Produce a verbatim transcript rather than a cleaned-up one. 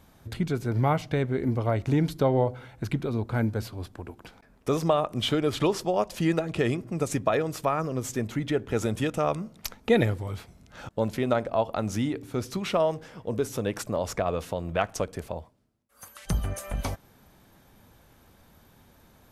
Tritis sind Maßstäbe im Bereich Lebensdauer. Es gibt also kein besseres Produkt. Das ist mal ein schönes Schlusswort. Vielen Dank, Herr Hinken, dass Sie bei uns waren und uns den TreeJet präsentiert haben. Gerne, Herr Wolf. Und vielen Dank auch an Sie fürs Zuschauen und bis zur nächsten Ausgabe von Werkzeug T V.